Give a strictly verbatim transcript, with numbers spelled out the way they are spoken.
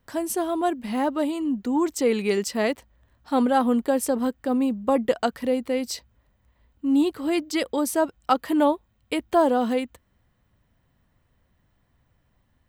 जखनसँ हमर भाय बहिन दूर चलि गेल छथि हमरा हुनकर सभक कमी बड्ड अखरैत अछि। नीक होइत जे ओसब एखनहु एतऽ रहैत।